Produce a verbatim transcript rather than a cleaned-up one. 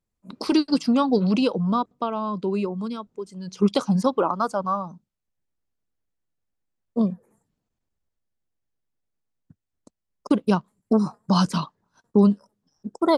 그리고 중요한 건 우리 엄마 아빠랑 너희 어머니 아버지는 절대 간섭을 안 하잖아. 어, 그래, 야, 어, 맞아. 넌, 그래,